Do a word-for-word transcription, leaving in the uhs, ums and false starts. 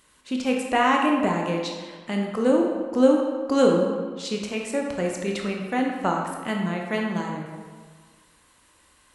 She takes bag and baggage, and glue, glue, glue, she takes her place between friend Fox and my friend Ladder.